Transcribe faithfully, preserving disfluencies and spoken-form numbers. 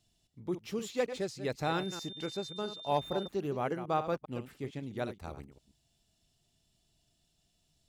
بہٕ چھُس یا چھَس یژھان سِٹرسس منٛز آفرَن تہٕ ریوارڑن باپتھ نوٹفکیشن یَلہٕ تھاوُن.